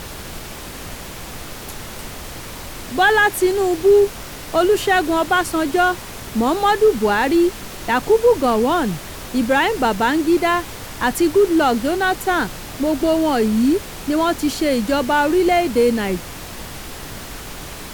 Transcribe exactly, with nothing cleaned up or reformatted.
Bọ́lá Tinubu, Olúṣẹ́gun Ọbásanjọ́, Muhammadu Buhari, Yakubu Gowon, Ibrahim Babangida àti Goodluck Jonathan, gbogbo wọn yìí ni wọ́n ti ṣe ìjọba orílẹ̀-èdè Nàìjíríà.